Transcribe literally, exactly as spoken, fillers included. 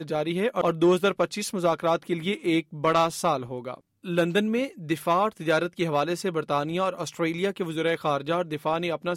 जारी है और दो हज़ार पच्चीस मुज़ाकरात के लिए एक बड़ा साल होगा। लंदन में दिफा और तिजारत के हवाले से बरतानिया और ऑस्ट्रेलिया के वज़ीर ख़ारजा और दिफा ने अपना